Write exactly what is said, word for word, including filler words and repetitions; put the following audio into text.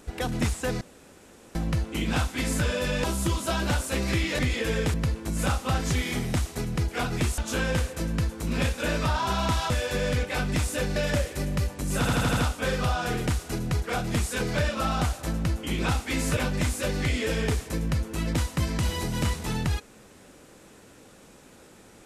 Cati se i napise Suzana se krije, krije zaplači kad ti se ne treba, kad ti se pe zapevaj, kad ti se peva i napise, kad ti se pije.